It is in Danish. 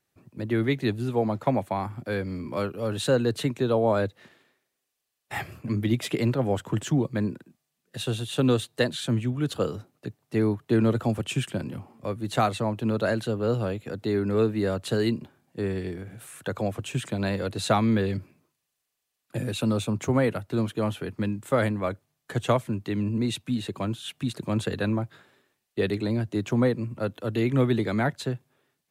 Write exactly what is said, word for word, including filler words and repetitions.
Men det er jo vigtigt at vide, hvor man kommer fra. Øhm, og, og det sad lidt tænkt lidt over, at øh, vi ikke skal ændre vores kultur, men altså, så, så noget dansk som juletræet, det, det, er jo, det er jo noget, der kommer fra Tyskland jo. Og vi tager det som om, det er noget, der altid har været her, ikke? Og det er jo noget, vi har taget ind, øh, der kommer fra Tyskland af. Og det samme med øh, sådan noget som tomater, det er måske også fedt. Men førhen var kartoflen det mest spiste, grøn, spiste grøntsag i Danmark. Ja, det er ikke længere. Det er tomaten, og, og det er ikke noget, vi lægger mærke til.